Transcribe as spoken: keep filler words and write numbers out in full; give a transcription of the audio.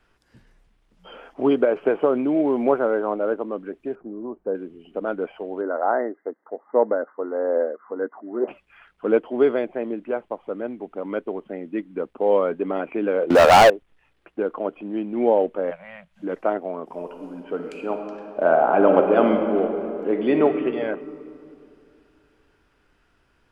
Oui, ben c'est ça. Nous, moi, j'avais, on avait comme objectif, nous, c'était justement de sauver le rail. Fait que pour ça, ben, fallait, fallait trouver, fallait trouver vingt-cinq mille dollars par semaine pour permettre au syndic de pas démanteler le, le rail, puis de continuer, nous, à opérer le temps qu'on, qu'on trouve une solution euh, à long terme pour régler nos clients.